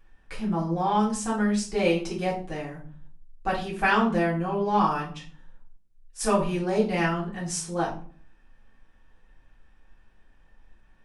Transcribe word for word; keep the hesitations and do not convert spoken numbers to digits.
Took him a long summer's day to get there, but he found there no lodge, so he lay down and slept.